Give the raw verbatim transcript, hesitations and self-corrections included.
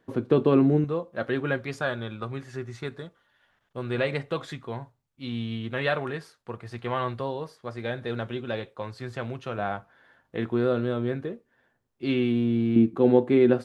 afectó a todo el mundo. La película empieza en el dos mil sesenta y siete, donde el aire es tóxico y no hay árboles porque se quemaron todos. Básicamente es una película que conciencia mucho la, el cuidado del medio ambiente. Y como que los